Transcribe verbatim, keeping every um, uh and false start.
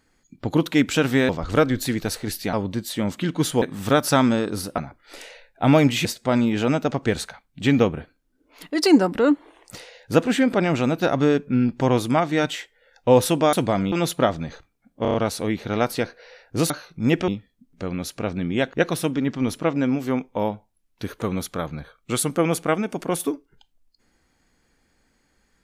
Po krótkiej przerwie w Radiu Civitas Christiana audycją w kilku słowach wracamy z Ana. A moim dzisiaj jest pani Żaneta Papierska. Dzień dobry. Dzień dobry. Zaprosiłem panią Żanetę, aby porozmawiać o osobach, osobami niepełnosprawnych oraz o ich relacjach z osobami niepełnosprawnymi. Jak, jak osoby niepełnosprawne mówią o tych pełnosprawnych? Że są pełnosprawne po prostu?